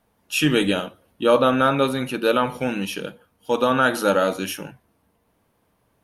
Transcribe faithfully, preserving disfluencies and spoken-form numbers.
چی بگم؟ یادم نندازین که دلم خون میشه. خدا نگذره ازشون.